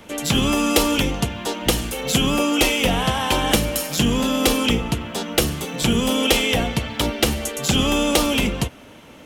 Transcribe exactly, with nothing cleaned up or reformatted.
Julie, Julia, Julie, Julia, Julie.